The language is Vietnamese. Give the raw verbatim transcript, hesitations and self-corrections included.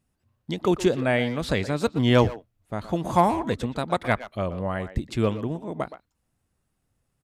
Những câu chuyện này nó xảy ra rất nhiều và không khó để chúng ta bắt gặp ở ngoài thị trường, đúng không các bạn?